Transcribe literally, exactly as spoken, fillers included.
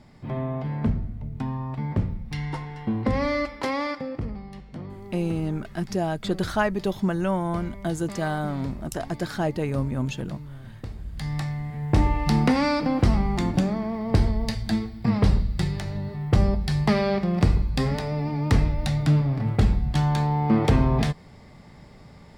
אתה, כשאתה חי בתוך מלון, אז אתה, אתה, אתה חי את היום-יום שלו.